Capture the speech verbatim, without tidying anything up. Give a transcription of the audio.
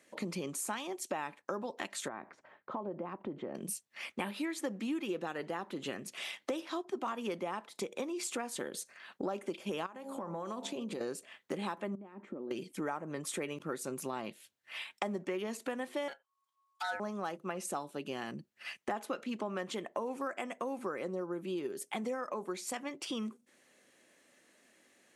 contains science-backed herbal extracts called adaptogens. Now, here's the beauty about adaptogens. They help the body adapt to any stressors, like the chaotic hormonal changes that happen naturally throughout a menstruating person's life. And the biggest benefit? Feeling like myself again. That's what people mention over and over in their reviews. And there are over seventeen